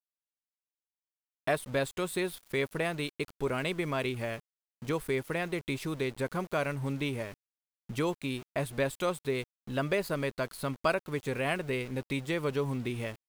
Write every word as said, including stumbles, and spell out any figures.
Asbestosis ਫੇਫੜਿਆਂ ਦੀ ਇੱਕ ਪੁਰਾਣੀ ਬਿਮਾਰੀ ਹੈ ਜੋ ਫੇਫੜਿਆਂ ਦੇ ਟਿਸ਼ੂ ਦੇ ਜ਼ਖ਼ਮ ਕਾਰਨ ਹੁੰਦੀ ਹੈ, ਜੋ ਕਿ ਐਸਬੈਸਟੋਸ ਦੇ ਲੰਬੇ ਸਮੇਂ ਤੱਕ ਸੰਪਰਕ ਵਿੱਚ ਰਹਿਣ ਦੇ ਨਤੀਜੇ ਵਜੋਂ ਹੁੰਦੀ ਹੈ।